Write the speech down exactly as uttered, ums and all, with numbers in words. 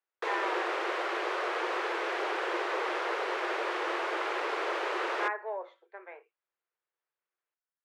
Ah, gosto também.